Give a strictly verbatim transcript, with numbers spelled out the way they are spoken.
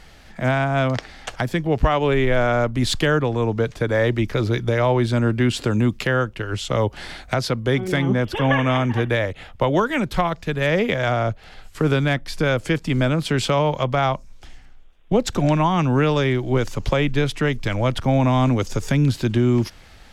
Uh, I think we'll probably uh, be scared a little bit today because they, they always introduce their new characters. So that's a big thing that's going on today. But we're going to talk today uh, for the next uh, fifty minutes or so about what's going on really with the Play District and what's going on with the things to do